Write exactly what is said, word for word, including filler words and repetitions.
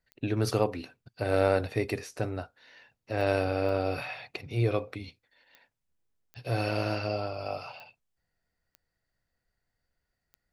لمس غبل. آه أنا فاكر، استنى. آه كان إيه يا ربي؟ آه